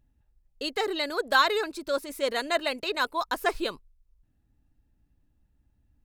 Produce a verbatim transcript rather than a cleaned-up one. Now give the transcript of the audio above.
ఇతరులను దారిలోంచి తోసేసే రన్నర్లంటే నాకు అసహ్యం.